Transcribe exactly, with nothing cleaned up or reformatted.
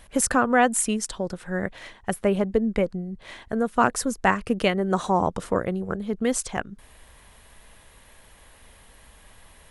His comrades seized hold of her, as they had been bidden, and the fox was back again in the hall before anyone had missed him.